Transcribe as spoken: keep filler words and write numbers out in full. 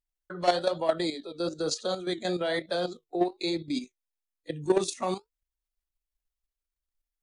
by the body, so this distance we can write as O A B. It goes from